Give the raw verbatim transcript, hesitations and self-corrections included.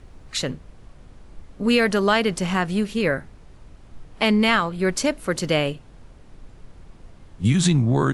We are delighted to have you here. And now, your tip for today. Using words